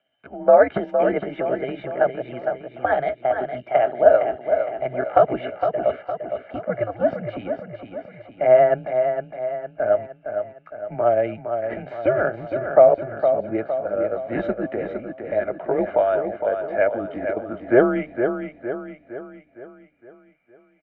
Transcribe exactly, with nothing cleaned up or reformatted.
largest data visualization companies on the planet at the Tableau, and you're publishing stuff, people are going to listen to you. And, and, and um, um, my, my concerns and problems with uh, Viz of the Day and a profile that Tableau did of the very, very, very, very, very, very